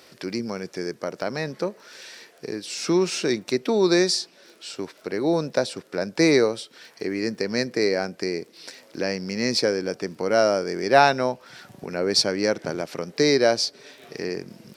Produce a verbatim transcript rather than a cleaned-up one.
turismo en este departamento, eh, sus inquietudes, sus preguntas, sus planteos, evidentemente ante la inminencia de la temporada de verano, una vez abiertas las fronteras, eh,